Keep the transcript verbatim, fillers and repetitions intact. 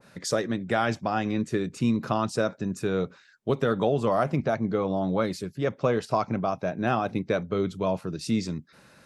excitement, guys buying into team concept, into what their goals are, I think that can go a long way. So if you have players talking about that now, I think that bodes well for the season.